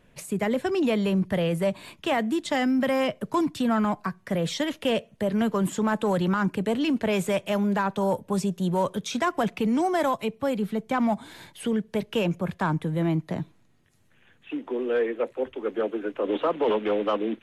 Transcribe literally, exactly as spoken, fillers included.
alle famiglie e alle imprese, che a dicembre continuano a crescere, il che per noi consumatori ma anche per le imprese è un dato positivo. Ci dà qualche numero e poi riflettiamo sul perché è importante, ovviamente? Sì, con il rapporto che abbiamo presentato sabato abbiamo dato un